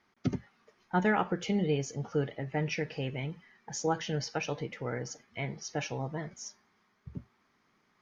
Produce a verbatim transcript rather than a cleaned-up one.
Other opportunities include adventure caving, a selection of specialty tours, and special events.